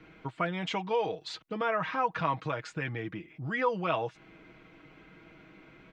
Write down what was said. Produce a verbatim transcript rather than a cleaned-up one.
Your financial goals, no matter how complex they may be. Real wealth